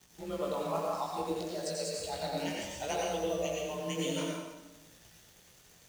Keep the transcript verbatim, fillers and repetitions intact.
मैं बताऊंगा आप लोगों को कैसे कैसे क्या करना है। अगर आप लोगों को पहले अकाउंट नहीं है ना